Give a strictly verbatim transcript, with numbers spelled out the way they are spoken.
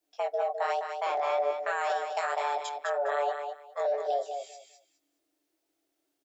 Cefnogaeth felen a'i garej angau ymhlith.